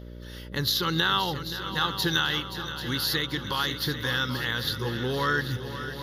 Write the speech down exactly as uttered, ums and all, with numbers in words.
And so now, now tonight, we say goodbye to them as the Lord